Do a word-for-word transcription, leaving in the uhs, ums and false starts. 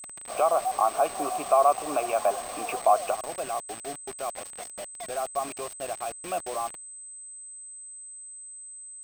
Ճառը անհայտ նյութի տարածումն է եղել, ինչի պատճառով էլ ակումբում բուժավ է սկսվել։ Լրատվամիջոցները հայտնում են, որ